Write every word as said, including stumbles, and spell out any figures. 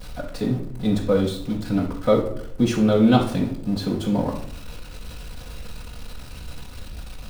Captain, interposed Lieutenant Procope. We shall know nothing until tomorrow.